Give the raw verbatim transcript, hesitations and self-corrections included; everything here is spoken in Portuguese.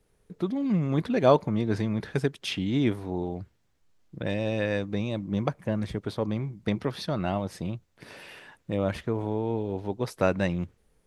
Tudo muito legal comigo, assim, muito receptivo. É bem, é bem bacana, achei o pessoal bem, bem profissional, assim. Eu acho que eu vou, vou gostar daí.